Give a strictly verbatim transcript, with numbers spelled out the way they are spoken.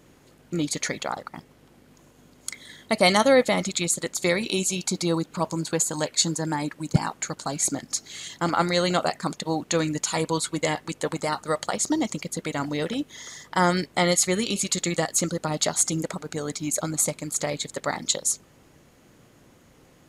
meter tree diagram. Okay, another advantage is that it's very easy to deal with problems where selections are made without replacement. Um, I'm really not that comfortable doing the tables without with the without the replacement. I think it's a bit unwieldy. Um, and it's really easy to do that simply by adjusting the probabilities on the second stage of the branches.